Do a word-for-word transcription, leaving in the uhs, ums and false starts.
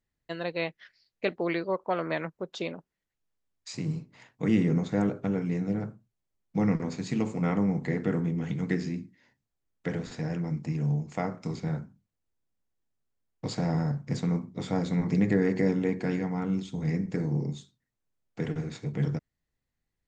tendré que, que el público colombiano es cochino. Sí. Oye, yo no sé, a la, a la Liendra, bueno, no sé si lo funaron o qué, pero me imagino que sí. Pero, o sea, el man tiró un facto, o sea, o sea, eso no, o sea, eso no tiene que ver que a él le caiga mal su gente, o, pero eso es verdad.